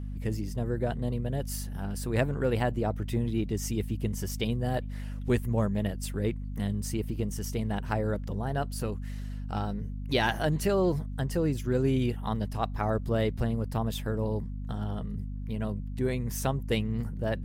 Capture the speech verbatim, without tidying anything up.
because he's never gotten any minutes. Uh, so we haven't really had the opportunity to see if he can sustain that with more minutes, right? And see if he can sustain that higher up the lineup. So um, yeah, until until he's really on the top power play, playing with Thomas Hertl, um, you know, doing something that